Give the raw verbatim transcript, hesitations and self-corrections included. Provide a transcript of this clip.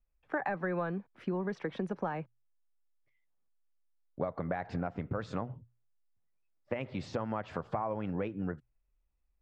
For everyone, fuel restrictions apply. Welcome back to Nothing Personal. Thank you so much for following, rate, and review.